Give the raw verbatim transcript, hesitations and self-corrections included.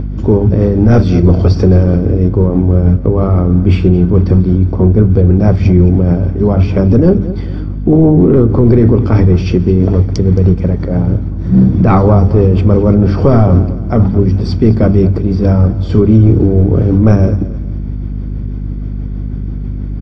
گو نافجی مخستنا گو و بشینی بو تبلی کنگر به نافجی و ما یوارش عندنا و کنگره يقول القاهرة الشبي وقت ببري كركا دعوات شمال ورنشخوا أبوج دسبيكا بكريزا سوري وما